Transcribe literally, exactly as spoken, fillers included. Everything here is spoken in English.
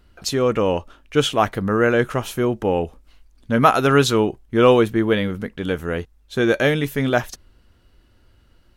to your door, just like a Murillo Crossfield ball. No matter the result, you'll always be winning with McDelivery. So the only thing left